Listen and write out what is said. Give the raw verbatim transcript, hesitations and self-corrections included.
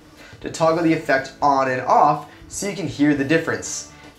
to toggle the effect on and off so you can hear the difference.